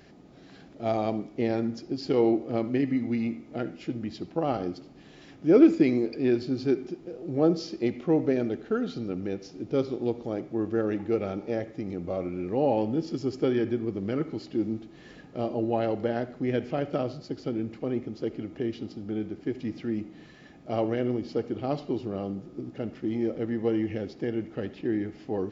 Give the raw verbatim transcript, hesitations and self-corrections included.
Um, and so uh, maybe we uh, shouldn't be surprised. The other thing is, is that once a proband occurs in the midst, it doesn't look like we're very good on acting about it at all. And this is a study I did with a medical student uh, a while back. We had five thousand six hundred twenty consecutive patients admitted to fifty-three uh, randomly selected hospitals around the country. Everybody had standard criteria for